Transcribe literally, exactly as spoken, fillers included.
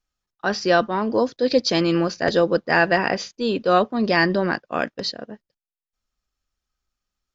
آسیابان گفت تو که چنین مستجابالدعوه هستی دعا کن گندمت آرد بشود.